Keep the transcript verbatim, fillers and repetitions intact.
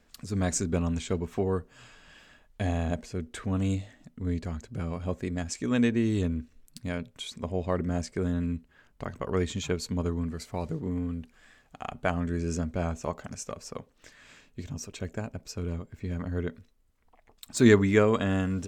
So Max has been on the show before. Uh, episode twenty, we talked about healthy masculinity and yeah, just the wholehearted masculine. Talked about relationships, mother wound versus father wound, uh, boundaries as empaths, all kind of stuff. So you can also check that episode out if you haven't heard it. So yeah, we go and